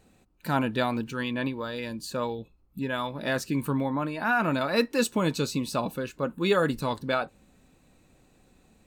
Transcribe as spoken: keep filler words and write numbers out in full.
kind of down the drain anyway, and so, you know, asking for more money, I don't know. At this point, it just seems selfish, but we already talked about